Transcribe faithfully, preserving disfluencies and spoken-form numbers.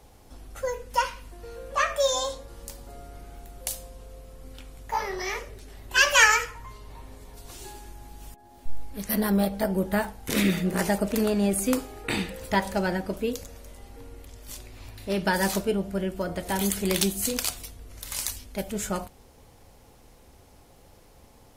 এখানে আমি একটা গোটা বাঁধাকপি নিয়ে নিয়েছি, টাটকা বাঁধাকপি। এই বাঁধাকপির উপরের পর্দাটা আমি ফেলে দিচ্ছি, এটা একটু শক্ত।